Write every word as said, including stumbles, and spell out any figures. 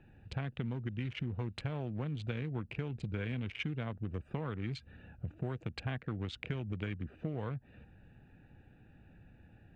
attacked a Mogadishu hotel Wednesday were killed today in a shootout with authorities. A fourth attacker was killed the day before.